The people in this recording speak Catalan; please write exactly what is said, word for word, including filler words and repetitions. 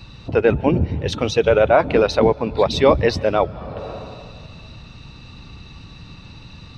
del punt, es considerarà que la seva puntuació és de nou.